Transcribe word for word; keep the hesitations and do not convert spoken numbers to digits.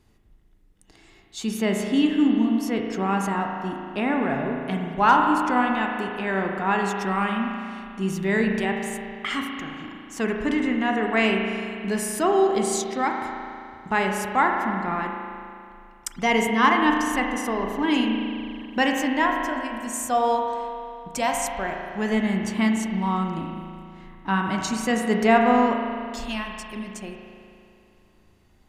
She says, he who wounds it draws out the arrow, and while he's drawing out the arrow, God is drawing these very depths after him. So to put it another way, the soul is struck by a spark from God that is not enough to set the soul aflame, but it's enough to leave the soul desperate with an intense longing. Um, and she says the devil can't imitate